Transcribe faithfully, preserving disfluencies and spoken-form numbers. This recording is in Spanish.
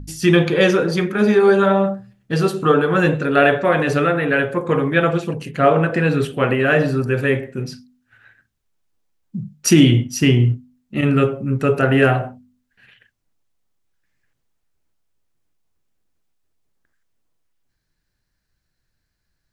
sino que eso, siempre ha sido esa, esos problemas entre la arepa venezolana y la arepa colombiana, pues porque cada una tiene sus cualidades y sus defectos. Sí, sí, en, lo- en totalidad.